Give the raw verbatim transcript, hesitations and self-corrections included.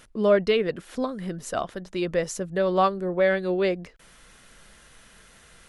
Lord David flung himself into the abyss of no longer wearing a wig.